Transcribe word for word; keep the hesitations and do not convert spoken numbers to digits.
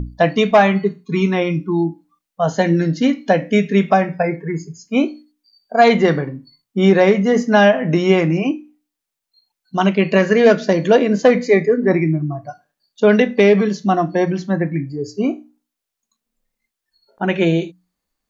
Thirty point three nine two percent నుంచి thirty three point five three సిక్స్కి rise చేయబడింది. ఈ రైజ్ చేసిన డిఏని మనకి ట్రెజరీ వెబ్సైట్లో ఇన్సైట్ చేయడం జరిగిందనమాట. చూడండి, పే బిల్స్, మనం పే బిల్స్ మీద క్లిక్ చేసి మనకి